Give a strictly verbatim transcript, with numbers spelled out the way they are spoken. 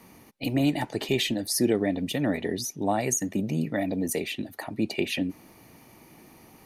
A main application of pseudorandom generators lies in the de-randomization of computation.